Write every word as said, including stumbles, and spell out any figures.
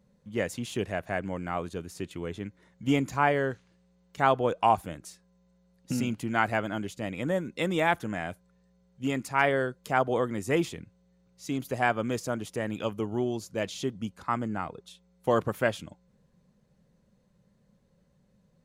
yes, he should have had more knowledge of the situation. The entire Cowboy offense hmm. seemed to not have an understanding. And then in the aftermath, the entire Cowboy organization seems to have a misunderstanding of the rules that should be common knowledge for a professional.